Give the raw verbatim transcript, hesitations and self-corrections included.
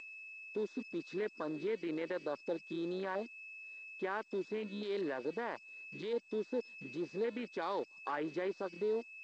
तुस पिछले पंजे दिनें दे दफ्तर की निं आए? क्या तुसें गी एह् लगदा ऐ जे तुस जिसलै बी चाहो आई जाई सकदे ओ?